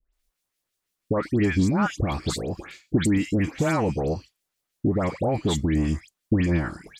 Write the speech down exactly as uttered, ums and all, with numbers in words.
But it is not possible to be infallible without also being inerrant.